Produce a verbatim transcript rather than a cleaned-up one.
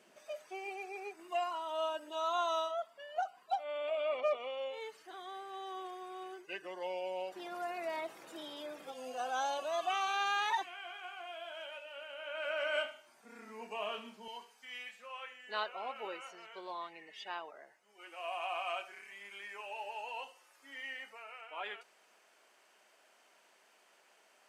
Mana siguro pure as tea Not all voices belong in the shower. Quiet.